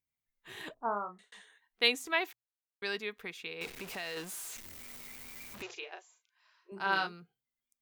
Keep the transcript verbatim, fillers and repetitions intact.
um, Thanks to my friends, I really do appreciate, because B T S. Mm-hmm. Um,